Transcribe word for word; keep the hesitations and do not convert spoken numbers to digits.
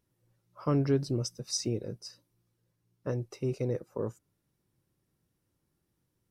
Hundreds must have seen it, and taken it for a